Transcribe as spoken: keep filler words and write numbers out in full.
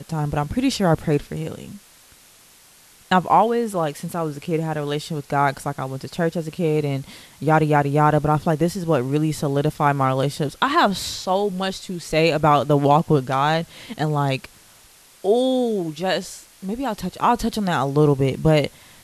the time, but I'm pretty sure I prayed for healing. I've always, like, since I was a kid, had a relationship with God, because, like, I went to church as a kid and yada, yada, yada. But I feel like this is what really solidified my relationships. I have so much to say about the walk with God. And, like, oh, just, maybe I'll touch, I'll touch on that a little bit. But